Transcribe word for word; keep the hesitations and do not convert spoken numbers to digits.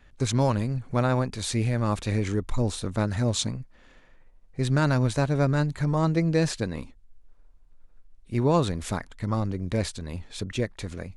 This morning, when I went to see him after his repulse of Van Helsing, his manner was that of a man commanding destiny. He was, in fact, commanding destiny, subjectively.